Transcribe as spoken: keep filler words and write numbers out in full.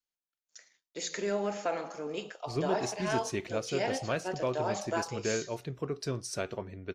Somit ist diese C-Klasse das meistgebaute Mercedes-Modell auf den Produktionszeitraum hin betrachtet.